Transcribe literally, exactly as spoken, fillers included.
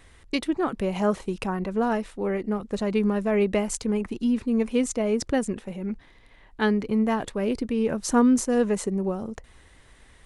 It would not be a healthy kind of life, were it not that I do my very best to make the evening of his days pleasant for him, and in that way to be of some service in the world.